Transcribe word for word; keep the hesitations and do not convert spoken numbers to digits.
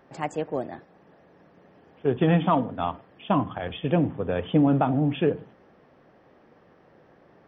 查结果呢？是今天上午呢，上海市政府的新闻办公室